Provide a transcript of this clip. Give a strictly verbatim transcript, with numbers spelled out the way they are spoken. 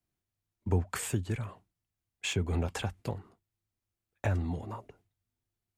Bok fyra, tjugohundratretton. En månad.